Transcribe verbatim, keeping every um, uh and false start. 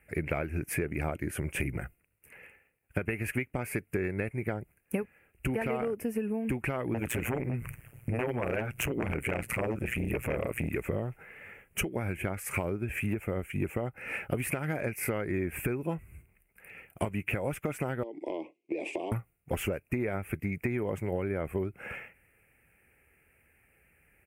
en lejlighed til, at vi har det som tema. Rebecca, skal vi ikke bare sætte uh, natten i gang? Jo, du er jeg klar, ud til telefonen. Du er klar ud ved telefonen. Nummeret er tooghalvfjerds tredive fireogfyrre fireogfyrre. tooghalvfjerds tredive fireogfyrre fireogfyrre. Og vi snakker altså øh, fædre. Og vi kan også godt snakke om at være far. Hvor svært det er, fordi det er jo også en rolle, jeg har fået.